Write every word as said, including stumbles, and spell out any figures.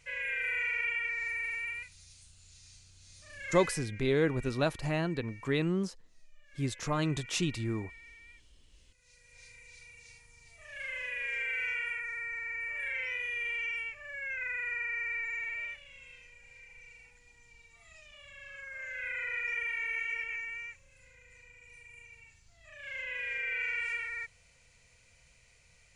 Strokes his beard with his left hand and grins. He's trying to cheat you.